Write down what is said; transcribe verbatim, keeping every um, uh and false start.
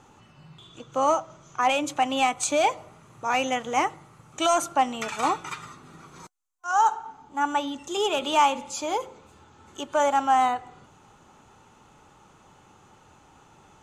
இப்போது அரேஞ்ச் பண்ணியாச்சு. பாய்லரில் க்ளோஸ் பண்ணிடுறோம். இப்போது நம்ம இட்லி ரெடி ஆயிடுச்சு. இப்போ நம்ம